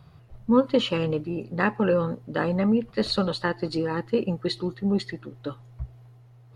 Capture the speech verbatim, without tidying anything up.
Molte scene di "Napoleon Dynamite" sono state girate in quest'ultimo istituto.